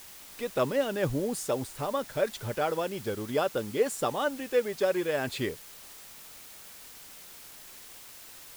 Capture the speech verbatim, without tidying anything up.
કે તમે અને હું સંસ્થામાં ખર્ચ ઘટાડવાની જરૂરિયાત અંગે સમાન રીતે વિચારી રહ્યા છીએ.